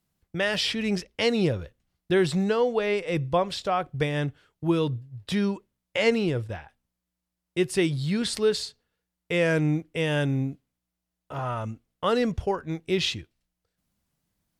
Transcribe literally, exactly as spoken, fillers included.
mass shootings, any of it. There's no way a bump stock ban will do any of that. It's a useless and and um, unimportant issue.